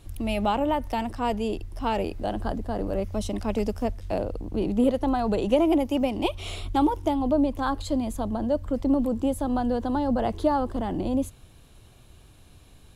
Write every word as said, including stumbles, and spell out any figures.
මේ වරලත් ගණකාධිකාරී ගණකාධිකාරීවරයෙක් වශයෙන් කටයුතු විදිහට තමයි ඔබ ඉගෙනගෙන තිබෙන්නේ. නමුත් දැන් ඔබ මේ තාක්ෂණය සම්බන්ධව කෘත්‍රිම බුද්ධිය සම්බන්ධව තමයි ඔබ රැකියාව කරන්නේ.